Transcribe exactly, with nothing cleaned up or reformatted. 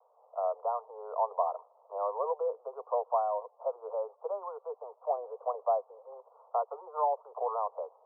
uh, down here on the bottom. You know, a little bit bigger profile, heavier heads. Today we were fishing twenty to twenty-five feet deep, uh, so these are all three-quarter ounce heads.